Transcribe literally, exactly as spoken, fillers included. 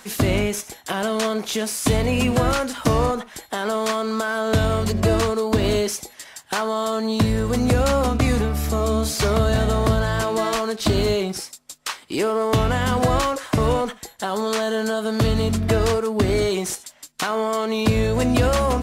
face. I don't want just anyone to hold. I don't want my love to go to waste. I want you and you're beautiful, so you're the one I wanna chase. You're the one I wanna hold. I won't let another minute go to waste. I want you and you're